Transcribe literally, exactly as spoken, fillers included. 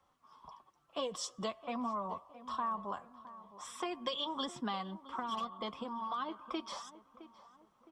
It's the Emerald Tablet, said the Englishman, proud that he might teach